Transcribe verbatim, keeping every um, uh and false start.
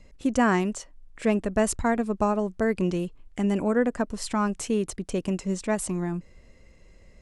He dined, drank the best part of a bottle of Burgundy, and then ordered a cup of strong tea to be taken to his dressing room.